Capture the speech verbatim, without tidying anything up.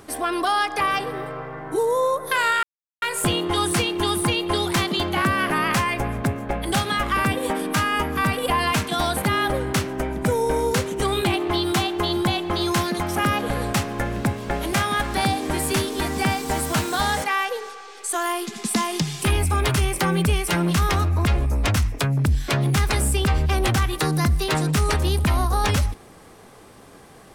One more time. Ooh, I see to, see to, see to every time. And oh my, I, I, I, I like your style. Ooh, you make me, make me, make me wanna try. And now I beg to see you dance just one more time. So I say, dance for me, dance for me, dance for me. Oh, oh. I never seen anybody do the things you do before.